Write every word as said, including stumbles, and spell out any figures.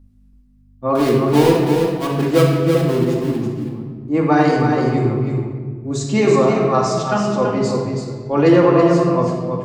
Okay, go on reserve ये भाई भाई उसके बाद असिस्टेंट प्रोफेसर कॉलेज ऑफ